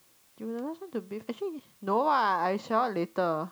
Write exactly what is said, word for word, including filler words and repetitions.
you were the last one to bathe actually no what I showered later